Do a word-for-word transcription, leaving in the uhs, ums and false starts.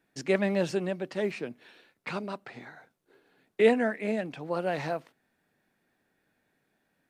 He's giving us an invitation. Come up here. Enter into what I have.